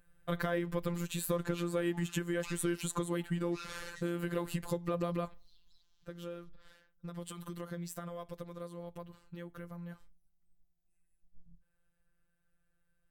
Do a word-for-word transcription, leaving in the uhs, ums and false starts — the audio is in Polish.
i potem rzuci storkę, że zajebiście wyjaśnił sobie wszystko z White Widow, wygrał hip-hop, bla bla bla. Także na początku trochę mi stanął, a potem od razu opadł, nie ukrywam, nie?